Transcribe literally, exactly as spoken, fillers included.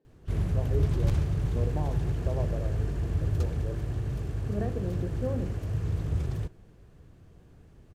noh, Eesti on normaalsus, tavapärane inflatsioon. kui me räägime inflatsioonist,